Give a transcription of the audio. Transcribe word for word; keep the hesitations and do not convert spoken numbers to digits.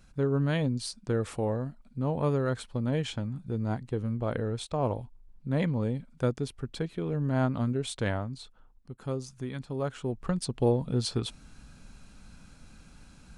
There remains, therefore, no other explanation than that given by Aristotle, namely, that this particular man understands because the intellectual principle is his